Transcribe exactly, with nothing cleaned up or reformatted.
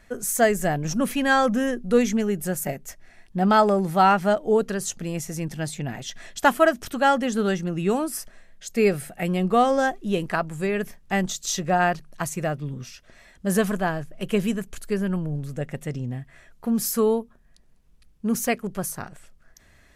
seis anos, no final de dois mil e dezassete. Na mala levava outras experiências internacionais. Está fora de Portugal desde dois mil e onze, esteve em Angola e em Cabo Verde antes de chegar à Cidade de Luz. Mas a verdade é que a vida de portuguesa no mundo da Catarina começou no século passado.